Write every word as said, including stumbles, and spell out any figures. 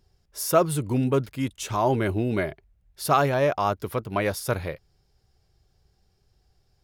سبز گنبد کی چھاؤں میں ہوں میں، سایۂ عاطفت میسر ہے۔